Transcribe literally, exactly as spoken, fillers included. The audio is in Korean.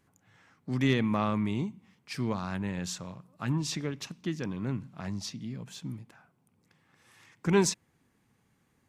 우리의 마음이 주 안에서 안식을 찾기 전에는 안식이 없습니다. 그는